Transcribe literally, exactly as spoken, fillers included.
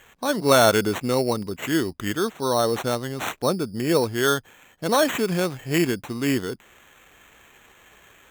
I'm glad it is no one but you, Peter, for I was having a splendid meal here, and I should have hated to leave it.